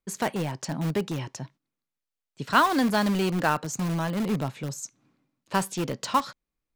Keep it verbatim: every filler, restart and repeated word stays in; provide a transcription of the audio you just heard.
es verehrte und begehrte. Die Frauen in seinem Leben gab es nun mal in Überfluss. Fast jede Tochter